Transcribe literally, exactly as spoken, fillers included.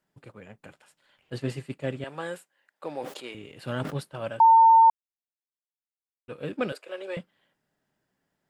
que juegan cartas. Lo especificaría más como que son apostadoras. Es, bueno, es que el anime